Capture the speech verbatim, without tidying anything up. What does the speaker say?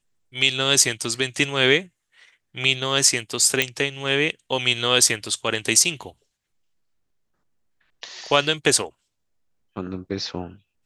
mil novecientos veintinueve, mil novecientos treinta y nueve o mil novecientos cuarenta y cinco. ¿Cuándo empezó? ¿Cuándo empezó?